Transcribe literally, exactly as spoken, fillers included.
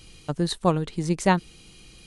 Others followed his example.